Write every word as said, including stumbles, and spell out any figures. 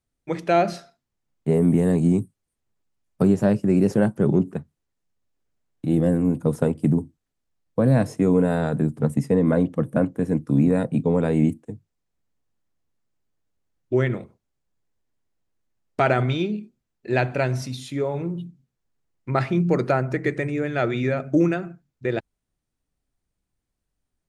¿Cómo estás? Bien, bien aquí. Oye, sabes que te quería hacer unas preguntas y me han causado inquietud. ¿Cuál ha sido una de tus transiciones más importantes en tu vida y cómo la viviste? Bueno, para mí la transición más importante que he tenido en la vida, una de las